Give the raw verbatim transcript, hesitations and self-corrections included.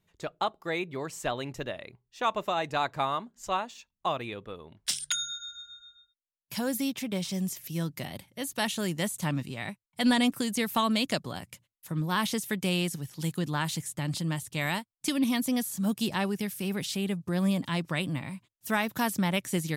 to upgrade your selling today. Shopify.com slash audioboom. Cozy traditions feel good, especially this time of year. And that includes your fall makeup look. From lashes for days with Liquid Lash Extension Mascara to enhancing a smoky eye with your favorite shade of Brilliant Eye Brightener. Thrive Causemetics is your